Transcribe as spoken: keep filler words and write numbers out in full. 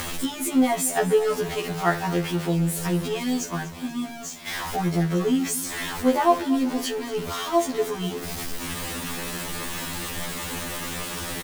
easiness of being able to pick apart other people's ideas or opinions or their beliefs without being able to really positively